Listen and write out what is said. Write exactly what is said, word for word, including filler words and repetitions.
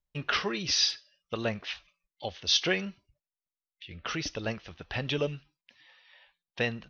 increase the length of the string, if you increase the length of the pendulum, then